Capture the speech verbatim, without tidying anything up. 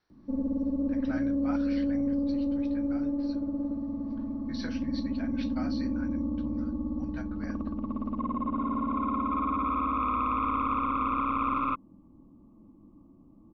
Der kleine Bach schlängelt sich durch den Wald, bis er schließlich eine Straße in einem Tunnel unterquert.